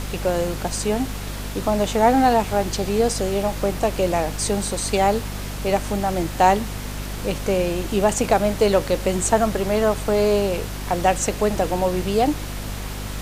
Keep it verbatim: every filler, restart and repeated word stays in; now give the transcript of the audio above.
pico de educación, y cuando llegaron a las rancherías se dieron cuenta que la acción social era fundamental, este, y básicamente lo que pensaron primero fue, al darse cuenta cómo vivían,